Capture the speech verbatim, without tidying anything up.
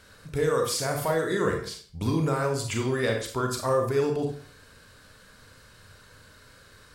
Pair of sapphire earrings. Blue Nile's jewelry experts are available.